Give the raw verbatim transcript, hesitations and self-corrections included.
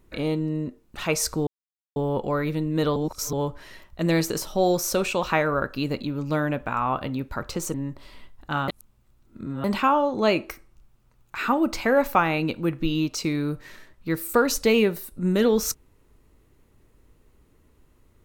in high school or even middle school, and there's this whole social hierarchy that you learn about and you participate in, um, and how like how terrifying it would be to your first day of middle school